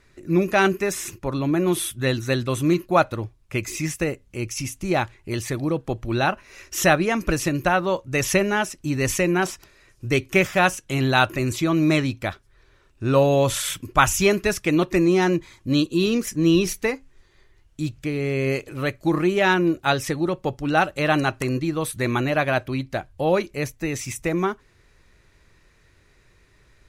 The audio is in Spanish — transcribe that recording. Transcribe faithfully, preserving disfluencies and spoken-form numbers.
Nunca antes, por lo menos desde el dos mil cuatro, que existe, existía el Seguro Popular, se habían presentado decenas y decenas de quejas en la atención médica. Los pacientes que no tenían ni I M S S ni ISSSTE y que recurrían al Seguro Popular eran atendidos de manera gratuita. Hoy este sistema